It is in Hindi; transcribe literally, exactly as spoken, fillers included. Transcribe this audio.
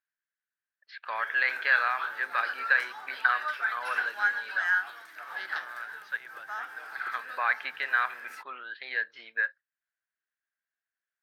स्कॉटलैंड के अलावा मुझे बाकी का एक भी नाम सुना हुआ लग ही नहीं रहा। हाँ, सही बात है। हाँ, बाकी के नाम बिल्कुल ही अजीब है।